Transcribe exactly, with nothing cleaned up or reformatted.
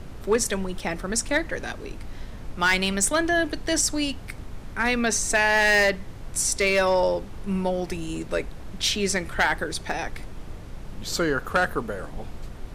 wisdom we can from his character that week. My name is Linda, but this week I'm a sad, stale, moldy, like, cheese and crackers pack. So you're a Cracker Barrel.